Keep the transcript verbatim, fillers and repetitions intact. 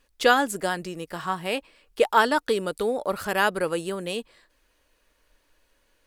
Charles Gandee نے کہا ہے کہ اعلی قیمتوں اور خراب رویوں نے